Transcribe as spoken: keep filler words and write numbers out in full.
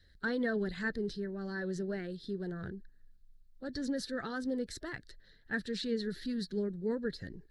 I know what happened here while I was away," he went on. "What does Mister Osmond expect, after she has refused Lord Warburton?"